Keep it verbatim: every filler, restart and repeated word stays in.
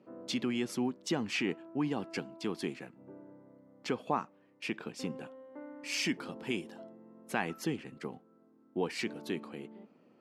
基督耶稣降世为要拯救罪人。这话是可信的，是可佩的。在罪人中，我是个罪魁，